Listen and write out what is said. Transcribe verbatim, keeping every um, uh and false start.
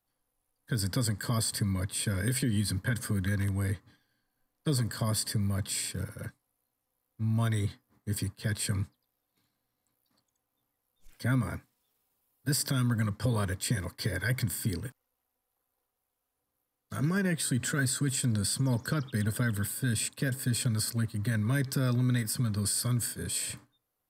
because it doesn't cost too much. Uh, if you're using pet food anyway, it doesn't cost too much uh, money if you catch them. Come on. This time we're going to pull out a channel cat. I can feel it. I might actually try switching to small cut bait if I ever fish catfish on this lake again. Might uh, eliminate some of those sunfish.